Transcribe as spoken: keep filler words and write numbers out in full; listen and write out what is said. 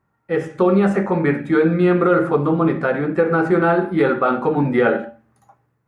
Estonia se convirtió en miembro del Fondo Monetario Internacional y el Banco Mundial.